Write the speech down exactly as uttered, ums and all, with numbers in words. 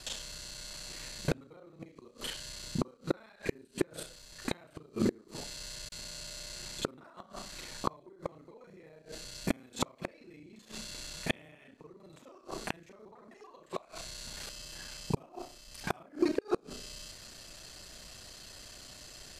and the better the meat looks. But that is just absolutely beautiful. So now uh, we're going to go ahead and saute these and put them in the soup and show you what a meal looks like. Well, how did we do?